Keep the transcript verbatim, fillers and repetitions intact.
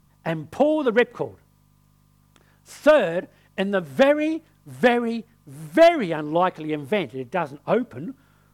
and pull the ripcord. Third, in the very, very, very unlikely event it doesn't open,